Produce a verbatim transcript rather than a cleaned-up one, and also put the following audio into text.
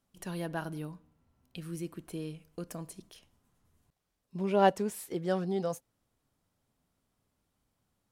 Victoria Bardio et vous écoutez Authentique. Bonjour à tous et bienvenue dans